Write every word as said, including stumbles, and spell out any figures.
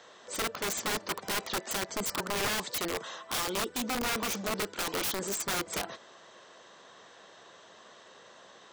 crkve Svetog Petra Cetinskog na Lovćenu, ali i da Njegoš bude proglašen za sveca.